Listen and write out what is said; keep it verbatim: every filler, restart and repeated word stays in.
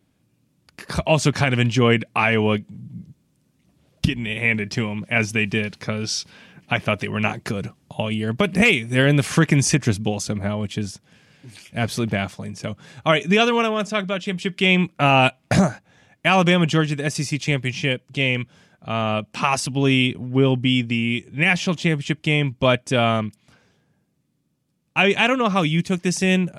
also kind of enjoyed Iowa getting it handed to them as they did, because I thought they were not good all year. But hey, they're in the frickin' Citrus Bowl somehow, which is absolutely baffling. So, all right, the other one I want to talk about, championship game, uh, Alabama, Georgia, the S E C championship game, uh, possibly will be the national championship game, but um, I, I don't know how you took this in.